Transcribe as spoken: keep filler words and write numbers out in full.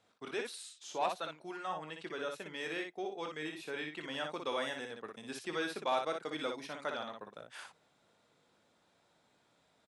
गुरुदेव, स्वास्थ्य अनुकूल ना होने की वजह से मेरे को और मेरी शरीर की मैया को दवाइयां लेने पड़ती हैं, जिसकी वजह से बार बार कभी लघु शंका जाना पड़ता है।